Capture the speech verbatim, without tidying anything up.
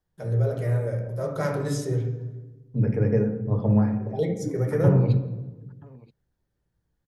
خلي بالك يعني أنا متوقع هتقول السر. ده كده كده رقم واحد. اليكس كده كده.